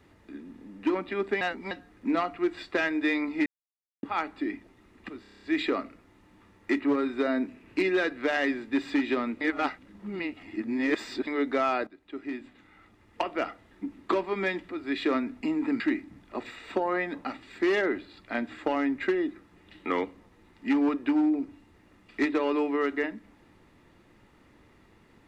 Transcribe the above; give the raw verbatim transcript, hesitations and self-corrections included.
Don't you think that notwithstanding his party position, it was an ill-advised decision ever made in regard to his other government position in the Ministry of Foreign Affairs and Foreign Trade? No. You would do it all over again?